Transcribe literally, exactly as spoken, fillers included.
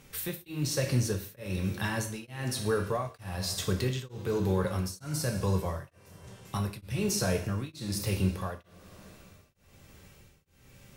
fifteen seconds of fame as the ads were broadcast to a digital billboard on Sunset Boulevard. On the campaign site, Norwegians taking part